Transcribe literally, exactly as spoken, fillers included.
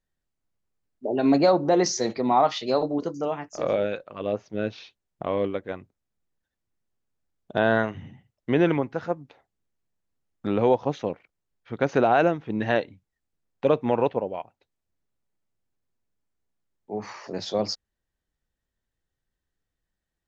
لما جاوب ده لسه يمكن ما اعرفش جاوبه وتفضل واحد صفر. آه خلاص ماشي، هقول لك انا. آه مين المنتخب اللي هو خسر في كأس العالم في النهائي ثلاث مرات ورا بعض؟ اوف ده سؤال